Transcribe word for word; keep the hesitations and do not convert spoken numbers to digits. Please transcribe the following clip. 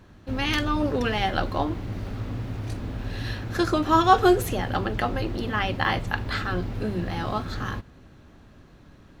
แม่ต้องดูแลแล้วก็คือคุณพ่อก็เพิ่งเสียแล้วมันก็ไม่มีรายได้จากทางอื่นแล้วอะค่ะ